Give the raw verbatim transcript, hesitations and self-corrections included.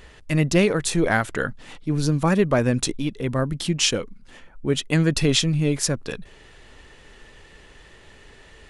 And a day or two after, he was invited by them to eat a barbecued shoat, which invitation he accepted.